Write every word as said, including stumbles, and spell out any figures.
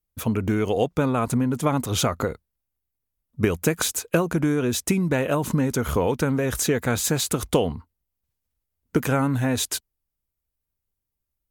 van de deuren op en laat hem in het water zakken. Beeldtekst: elke deur is tien bij elf meter groot en weegt circa zestig ton. De kraan hijst